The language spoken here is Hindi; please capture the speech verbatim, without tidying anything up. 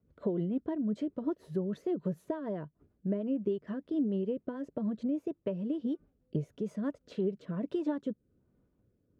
खोलने पर मुझे बहुत जोर से गुस्सा आया। मैंने देखा कि मेरे पास पहुंचने से पहले ही इसके साथ छेड़छाड़ की जा चुकी।